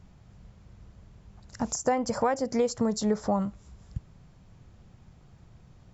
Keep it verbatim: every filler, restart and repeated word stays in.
отстаньте хватит лезть в мой телефон